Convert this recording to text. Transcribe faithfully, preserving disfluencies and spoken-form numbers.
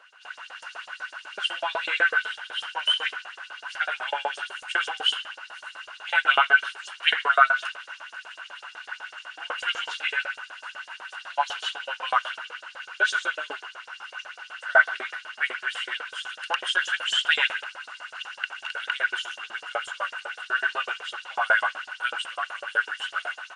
This is a new track we made this year. This is a twenty-six inch standard. Again, this is the new Guns dot com. Very limited supply on Guns dot com every style.